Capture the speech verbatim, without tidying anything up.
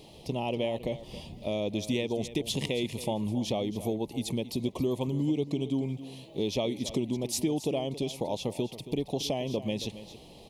te nadenwerken. Uh, dus die hebben ons tips gegeven van hoe zou je bijvoorbeeld iets met de kleur van de muren kunnen doen. Uh, zou je iets kunnen doen met stilteruimtes voor als er veel te prikkels zijn, dat mensen